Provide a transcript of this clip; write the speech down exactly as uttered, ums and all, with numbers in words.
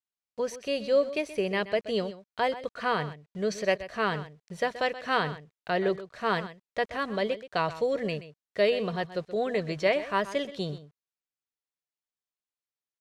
उसके योग्य सेनापतियों अल्प खान, नुसरत खान, ज़फ़र खान, अलुग़ खान तथा मलिक काफ़ूर ने कई महत्वपूर्ण विजय हासिल कीं।